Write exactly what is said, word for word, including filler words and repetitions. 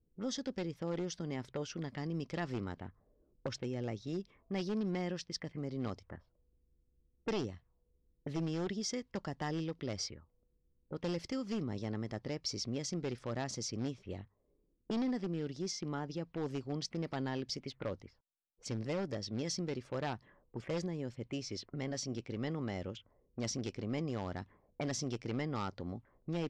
Δώσε το περιθώριο στον εαυτό σου να κάνει μικρά βήματα, ώστε η αλλαγή να γίνει μέρος της καθημερινότητας. τρία. Δημιούργησε το κατάλληλο πλαίσιο. Το τελευταίο βήμα για να μετατρέψεις μια συμπεριφορά σε συνήθεια είναι να δημιουργείς σημάδια που οδηγούν στην επανάληψη της πρώτης. Συνδέοντας μια συμπεριφορά που θες να υιοθετήσεις με ένα συγκεκριμένο μέρος, μια συγκεκριμένη ώρα, ένα συγκεκριμένο άτομο, μια